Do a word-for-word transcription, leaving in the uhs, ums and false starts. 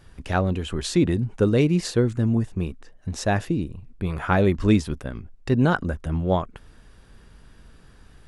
The calendars were seated, the ladies served them with meat, and Safie, being highly pleased with them, did not let them want.